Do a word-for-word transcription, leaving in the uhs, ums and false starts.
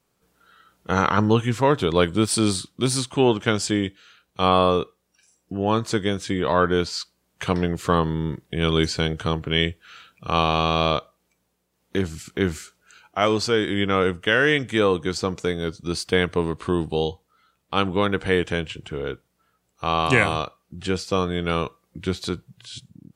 uh, I'm looking forward to it. Like this is this is cool to kind of see. Uh, once again, see artists coming from you know Lisa and company. Uh, if if I will say you know if Gary and Gil give something that's the stamp of approval, I'm going to pay attention to it. Uh, yeah. Just on you know just to. Just,